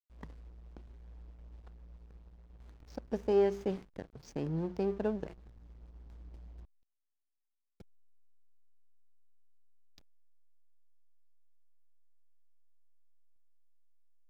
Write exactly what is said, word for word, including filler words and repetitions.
Só você ir acertando, isso aí não tem problema.